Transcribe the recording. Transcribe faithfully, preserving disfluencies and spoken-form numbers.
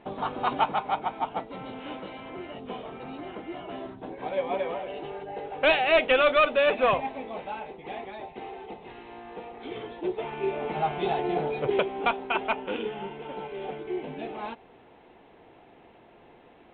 Vale, vale, vale. ¡Eh, eh! ¡Que no corte eso! Que cortar, que cae, cae. A la fila, chicos.